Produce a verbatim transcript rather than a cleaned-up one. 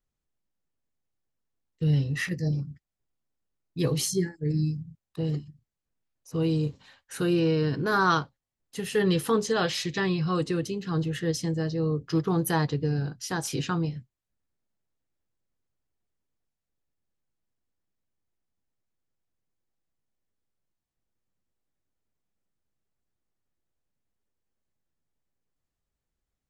对，是的，游戏而已。对，所以所以那就是你放弃了实战以后，就经常就是现在就着重在这个下棋上面。